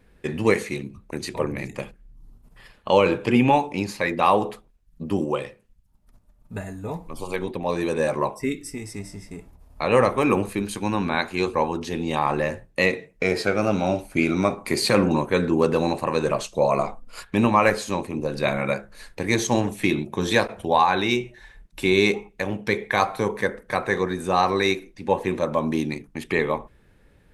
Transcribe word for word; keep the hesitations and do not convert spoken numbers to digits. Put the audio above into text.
E due film Ok, principalmente. Allora, il primo, Inside Out due. bello. Non so se hai avuto modo di vederlo. Sì, sì, sì, sì, sì. Allora, quello è un film secondo me che io trovo geniale e, e secondo me è un film che sia l'uno che il due devono far vedere a scuola. Meno male che ci sono film del genere, perché sono film così attuali che è un peccato che- categorizzarli tipo film per bambini. Mi spiego?